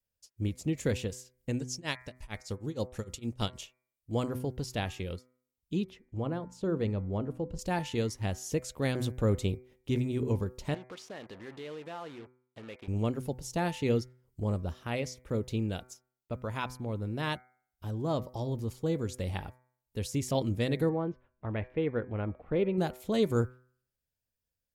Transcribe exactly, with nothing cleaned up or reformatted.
meets nutritious in the snack that packs a real protein punch. Wonderful Pistachios. Each one-ounce serving of Wonderful Pistachios has six grams of protein, giving you over ten percent of your daily value and making Wonderful Pistachios one of the highest protein nuts. But perhaps more than that, I love all of the flavors they have. Their sea salt and vinegar ones are my favorite when I'm craving that flavor